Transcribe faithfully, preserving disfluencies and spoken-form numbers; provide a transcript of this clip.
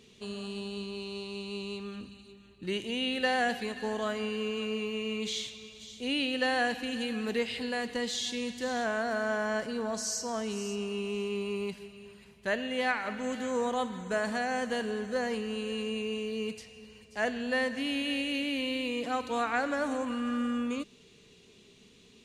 لإيلاف قريش إيلافهم رحلة الشتاء والصيف فليعبدوا رب هذا البيت الذي أطعمهم من